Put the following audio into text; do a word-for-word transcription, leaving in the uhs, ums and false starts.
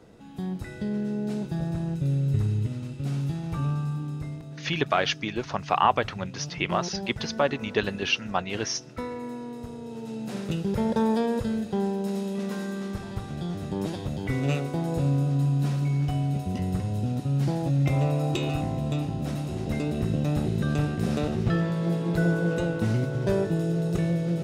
Viele Beispiele von Verarbeitungen des Themas gibt es bei den niederländischen Manieristen.